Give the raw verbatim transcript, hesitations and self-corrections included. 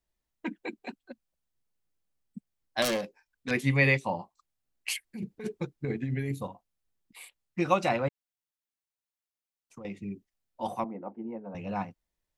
เออโดยที่ไม่ได้ขอโดยที่ไม่ได้ขอคือเข้าใจว่าช่วยคือออกความเห็น opinion อะไรก็ได้